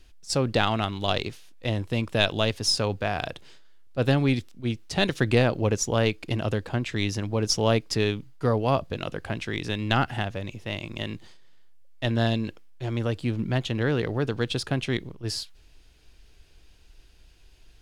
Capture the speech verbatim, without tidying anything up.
so down on life and think that life is so bad. But then we we tend to forget what it's like in other countries and what it's like to grow up in other countries and not have anything. And and then, I mean, like you mentioned earlier, we're the richest country, at least